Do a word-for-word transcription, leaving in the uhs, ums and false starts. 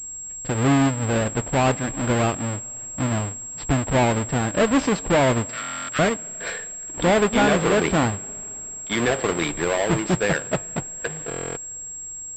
to leave the, the quadrant and go out and, you know, spend quality time. Uh, this is quality time, right? Quality time is work time. You never leave. You're always there.